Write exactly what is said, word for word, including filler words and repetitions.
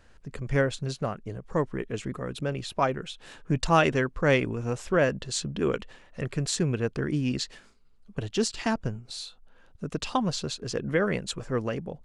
The comparison is not inappropriate as regards many spiders, who tie their prey with a thread to subdue it and consume it at their ease. But it just happens that the Thomisus is at variance with her label,